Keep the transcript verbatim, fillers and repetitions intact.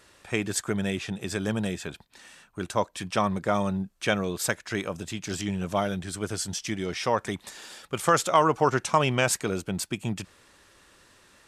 pay discrimination is eliminated. We'll talk to John McGowan, General Secretary of the Teachers Union of Ireland, who's with us in studio shortly. But first, our reporter Tommy Meskell has been speaking to